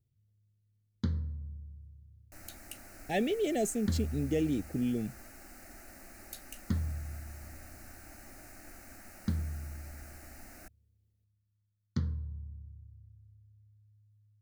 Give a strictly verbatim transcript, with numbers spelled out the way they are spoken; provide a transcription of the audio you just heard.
Aminu yana son cin indale kullum.